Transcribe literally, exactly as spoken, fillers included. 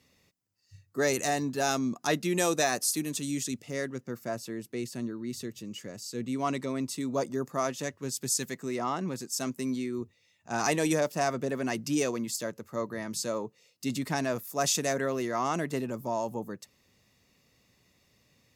Great. And um, I do know that students are usually paired with professors based on your research interests. So do you want to go into what your project was specifically on? Was it something you, uh, I know you have to have a bit of an idea when you start the program. So did you kind of flesh it out earlier on, or did it evolve over time?